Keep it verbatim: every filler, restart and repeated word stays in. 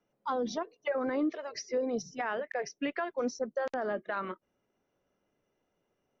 El joc té una introducció inicial que explica el concepte de la trama.